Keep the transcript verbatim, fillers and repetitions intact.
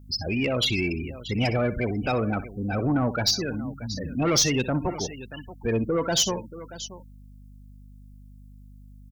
sabía o si tenía que haber preguntado en, en alguna ocasión. No, no lo sé yo tampoco, pero en todo caso